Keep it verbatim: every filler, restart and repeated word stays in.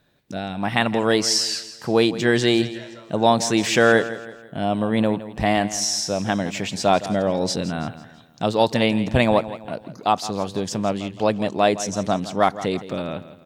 Uh, my Hannibal Race Kuwait jersey, a long sleeve shirt, uh, merino pants, some Hammer Nutrition socks, Merrells, and uh, I was alternating depending on what uh, obstacles I was doing. Sometimes I used Blegmit lights and sometimes rock tape. Uh,